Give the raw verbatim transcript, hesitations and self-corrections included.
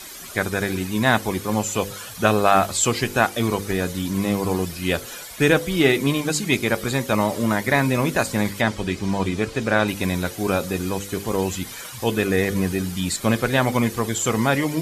Cardarelli di Napoli, promosso dalla Società Europea di Neurologia. Terapie mini-invasive che rappresentano una grande novità sia nel campo dei tumori vertebrali che nella cura dell'osteoporosi o delle ernie del disco. Ne parliamo con il professor Mario Mucci,